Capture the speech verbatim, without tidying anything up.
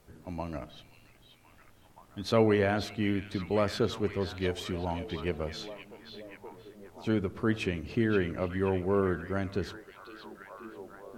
among us. And so we ask you to bless us with those gifts you long to give us. Through the preaching, hearing of your word, grant us